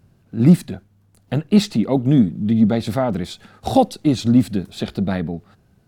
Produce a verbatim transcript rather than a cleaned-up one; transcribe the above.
liefde. En is die ook nu, die bij zijn vader is. God is liefde, zegt de Bijbel.